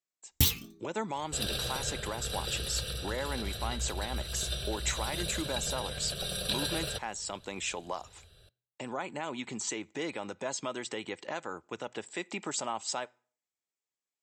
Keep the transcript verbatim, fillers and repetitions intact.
Whether mom's into classic dress watches, rare and refined ceramics, or tried and true bestsellers, Movement has something she'll love. And right now you can save big on the best Mother's Day gift ever with up to fifty percent off site.